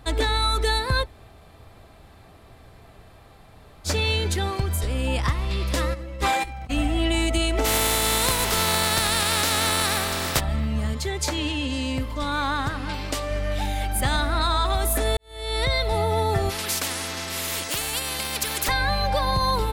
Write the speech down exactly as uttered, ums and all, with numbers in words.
高歌，心中最爱他，一缕的目光荡漾着情话，早似木下一粒竹糖果。